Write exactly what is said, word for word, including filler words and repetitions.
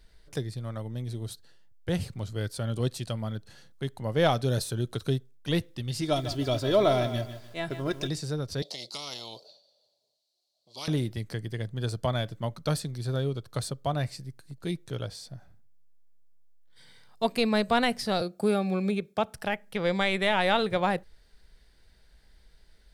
mõtlegi sinu nagu mingisugust pehmus või et sa nüüd otsid oma nüüd kõik oma vead üles ja lükkad kõik kletti, mis iganes viga sa ei ole. Et ma mõtlen lihtsalt seda, et sa ikkagi ka ju valid ikkagi tegelikult, mida sa paned. Et ma tahtsingi seda jõuda, et kas sa paneksid ikkagi kõik ülesse? Okei, okay, ma ei paneks, kui on mul mingi patkräkki või ma ei tea, jalga vahet.